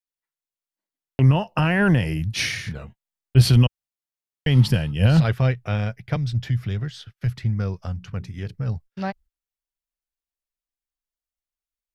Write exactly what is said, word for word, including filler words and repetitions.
Not Iron Age. No. This is not Strange then, yeah? Sci-fi. Uh, it comes in two flavors, fifteen mil and twenty-eight mil. Nice.